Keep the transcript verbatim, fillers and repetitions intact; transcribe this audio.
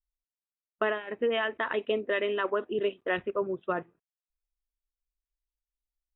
Para darse de alta hay que entrar en la web y registrarse como usuario.